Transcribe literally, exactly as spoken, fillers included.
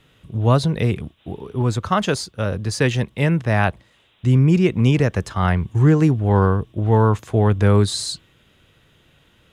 wasn't a it was a conscious uh, decision in that the immediate need at the time really were were for those